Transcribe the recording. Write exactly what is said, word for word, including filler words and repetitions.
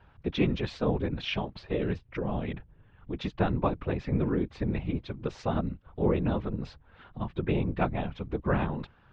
The ginger sold in the shops here is dried, which is done by placing the roots in the heat of the sun or in ovens after being dug out of the ground.